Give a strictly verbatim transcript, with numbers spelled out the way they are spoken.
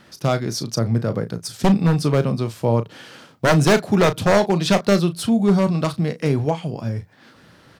Tage ist, sozusagen Mitarbeiter zu finden und so weiter und so fort. War ein sehr cooler Talk und ich habe da so zugehört und dachte mir, ey, wow, ey.